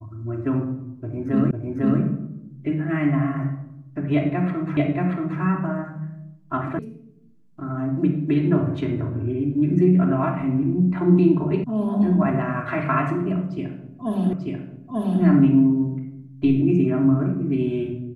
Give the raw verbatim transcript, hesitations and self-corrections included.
ngoài chung và thế giới và thế giới. Thứ hai là thực hiện các phương hiện các phương pháp uh, uh, uh, biến đổi chuyển đổi những dữ liệu đó thành những thông tin có ích, ừ. gọi là khai phá dữ liệu chị ạ. Ừ. Chị ạ. Ừ. Là mình tìm cái gì đó mới, cái gì